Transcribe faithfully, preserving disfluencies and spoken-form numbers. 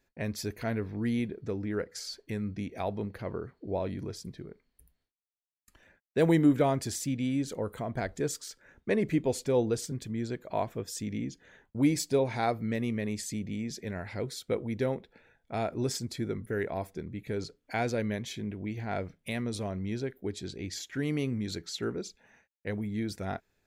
and to kind of read the lyrics in the album cover while you listen to it. Then we moved on to C Ds or compact discs. Many people still listen to music off of C Ds. We still have many, many C Ds in our house, but we don't uh, listen to them very often because, as I mentioned, we have Amazon Music, which is a streaming music service, and we use that.